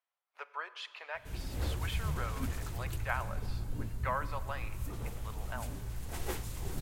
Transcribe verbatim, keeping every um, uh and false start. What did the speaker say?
The bridge connects Swisher Road in Lake Dallas with Garza Lane in Little Elm.